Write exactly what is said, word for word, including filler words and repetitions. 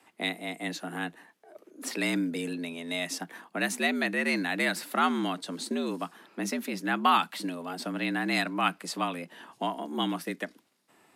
en, en, en sån här slembildning i näsan. Och den slemmen det rinner dels framåt som snuva, men sen finns den här baksnuvan som rinner ner bak i svalget. Och, och man måste inte